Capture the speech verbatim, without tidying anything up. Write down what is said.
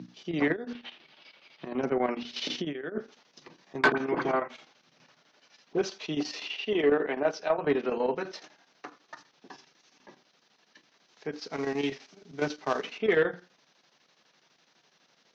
here, and another one here, and then we have this piece here, and that's elevated a little bit. Fits underneath this part here.